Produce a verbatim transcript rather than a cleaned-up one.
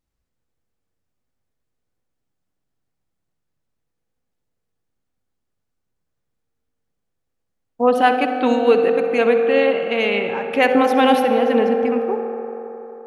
O sea que tú efectivamente, eh, ¿qué edad más o menos tenías en ese tiempo?